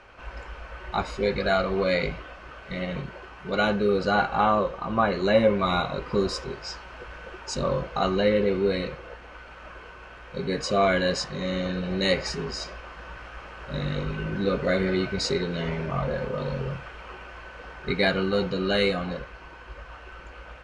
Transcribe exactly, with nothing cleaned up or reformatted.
I figured out a way, and what I do is I I'll, I might layer my acoustics. So I layered it with a guitar that's in Nexus, and look right here, you can see the name, all that, whatever. It got a little delay on it,